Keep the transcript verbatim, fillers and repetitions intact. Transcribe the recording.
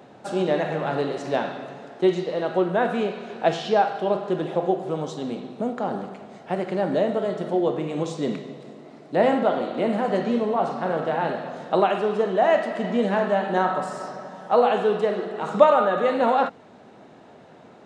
فينا نحن أهل الإسلام تجد أن أقول ما في أشياء ترتب الحقوق في المسلمين. من قال لك؟ هذا كلام لا ينبغي أن يتفوه به مسلم، لا ينبغي، لأن هذا دين الله سبحانه وتعالى. الله عز وجل لا يترك الدين هذا ناقص. الله عز وجل أخبرنا بأنه أكبر